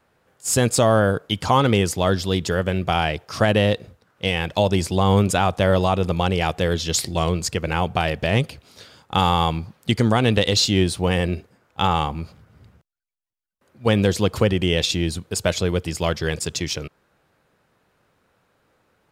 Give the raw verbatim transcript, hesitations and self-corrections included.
since our economy is largely driven by credit and all these loans out there, a lot of the money out there is just loans given out by a bank. Um, you can run into issues when um, when there's liquidity issues, especially with these larger institutions.